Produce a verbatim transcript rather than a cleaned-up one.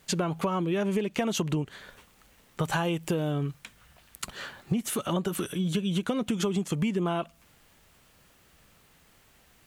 ze bij hem kwamen, ja, we willen kennis opdoen. Dat hij het uh, niet... Want je, je kan natuurlijk sowieso niet verbieden, maar